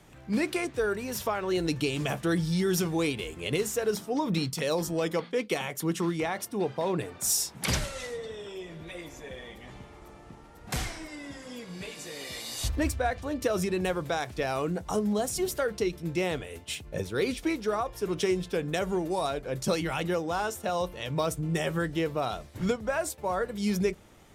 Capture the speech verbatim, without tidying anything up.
Nikke thirty is finally in the game after years of waiting, and his set is full of details like a pickaxe which reacts to opponents. Hey, amazing. Hey, amazing. Nick's backblink tells you to never back down unless you start taking damage. As your H P drops, it'll change to never what until you're on your last health and must never give up. The best part, if you use Nick